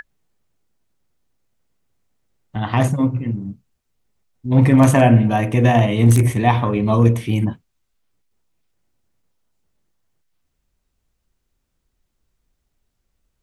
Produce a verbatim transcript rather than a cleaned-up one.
انا حاسس ممكن ممكن مثلا بعد كده يمسك سلاح ويموت فينا.